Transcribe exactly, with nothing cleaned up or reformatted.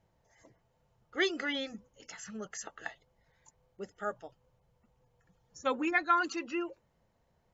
Green, green, it doesn't look so good with purple. So we are going to do